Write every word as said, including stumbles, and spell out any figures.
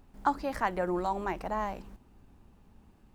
โอเคค่ะเดี๋ยวหนูลองใหม่ก็ได้